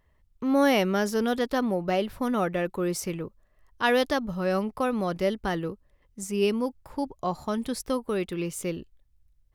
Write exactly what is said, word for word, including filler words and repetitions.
মই এমাজনত এটা মোবাইল ফোন অৰ্ডাৰ কৰিছিলো আৰু এটা ভয়ংকৰ মডেল পালো যিয়ে মোক খুব অসন্তুষ্ট কৰি তুলিছিল।